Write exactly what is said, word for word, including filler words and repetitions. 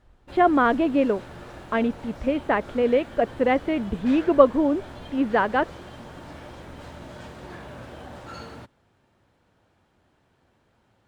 च्या मागे गेलो आणि तिथे साठलेले कचऱ्याचे ढीग बघून ती जागा